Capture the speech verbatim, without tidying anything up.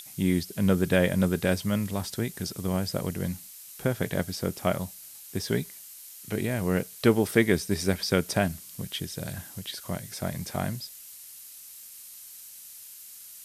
used Another Day, Another Desmond last week, because otherwise that would have been perfect episode title this week. But yeah, we're at double figures. This is episode ten, which is uh, which is quite exciting times.